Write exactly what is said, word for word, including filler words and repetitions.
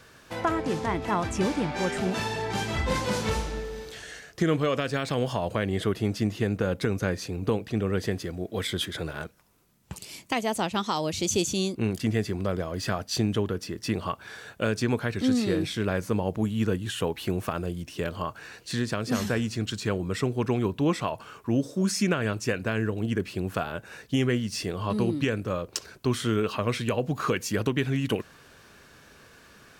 八点半到九点播出。听众朋友大家上午好，欢迎您收听今天的正在行动听众热线节目，我是许胜男。大家早上好，我是谢欣。嗯，今天节目呢聊一下新州的解禁哈。呃，节目开始之前是来自毛不易的一首平凡的一天哈。其实想想在疫情之前，我们生活中有多少如呼吸那样简单容易的平凡，因为疫情哈都变得都是好像是遥不可及啊，都变成一种